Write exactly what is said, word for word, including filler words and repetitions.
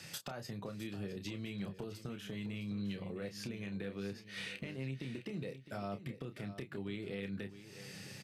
starts and continues with your gymming, your personal training, your wrestling endeavors, and anything. The thing that uh, people can take away and that